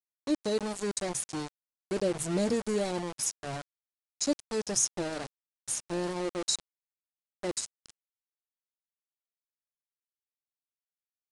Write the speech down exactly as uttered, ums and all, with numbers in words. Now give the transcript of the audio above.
Pri tej medzej časti jeden z meridiánov sfér. Všetko je to sféra. Sféra je väčšia.